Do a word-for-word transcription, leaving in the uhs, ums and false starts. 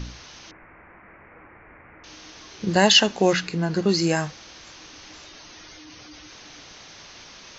Даша Кошкина. Друзья.